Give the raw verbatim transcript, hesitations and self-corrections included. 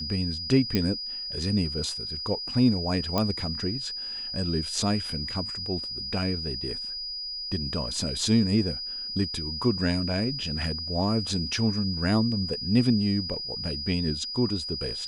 been as deep in it as any of us that had got clean away to other countries and lived safe and comfortable to the day of their death. Didn't die so soon either, lived to a good round age and had wives and children round them that never knew but what they'd been as good as the best.